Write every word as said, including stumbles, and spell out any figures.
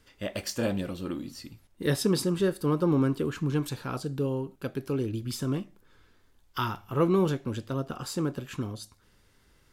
je extrémně rozhodující. Já si myslím, že v tomto momentě už můžeme přecházet do kapitoly Líbí se mi a rovnou řeknu, že tahleta asymetričnost